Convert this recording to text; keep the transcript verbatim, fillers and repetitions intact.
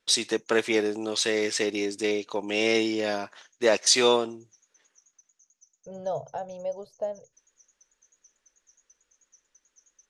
Si te prefieres, no sé, series de comedia, de acción. No, a mí me gustan